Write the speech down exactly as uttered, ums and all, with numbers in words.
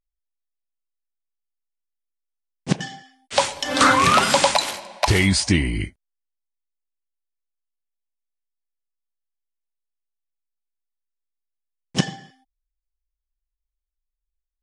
Tasty.